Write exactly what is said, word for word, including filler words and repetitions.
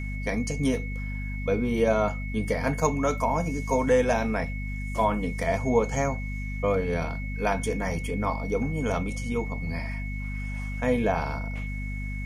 gánh trách nhiệm. Bởi vì uh, những kẻ ăn không nó có những cái cô đê lan này, còn những kẻ hùa theo rồi uh, làm chuyện này chuyện nọ giống như là Michio Phạm Ngà hay là